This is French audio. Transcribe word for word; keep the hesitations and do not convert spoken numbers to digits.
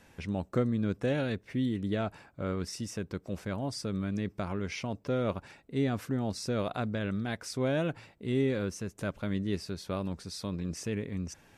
communautaire. Et puis il y a euh, aussi cette conférence menée par le chanteur et influenceur Abel Maxwell. Et euh, cet après-midi et ce soir, donc ce sont une, célé- une